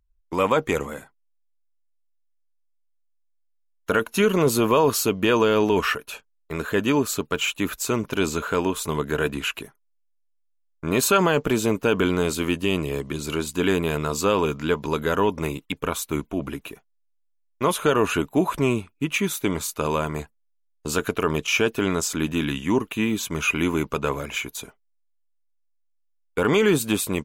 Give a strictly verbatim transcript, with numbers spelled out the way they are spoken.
Глава первая. Трактир назывался «Белая лошадь» и находился почти в центре захолустного городишки. Не самое презентабельное заведение без разделения на залы для благородной и простой публики, но с хорошей кухней и чистыми столами, за которыми тщательно следили юркие и смешливые подавальщицы. Кормили здесь не